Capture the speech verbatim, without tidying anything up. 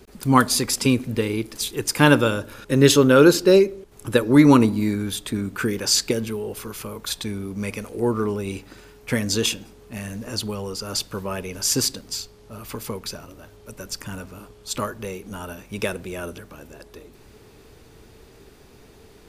the March sixteenth date. It's, it's kind of a initial notice date that we want to use to create a schedule for folks to make an orderly transition, and as well as us providing assistance uh, for folks out of that. But that's kind of a start date, not a, you got to be out of there by that date.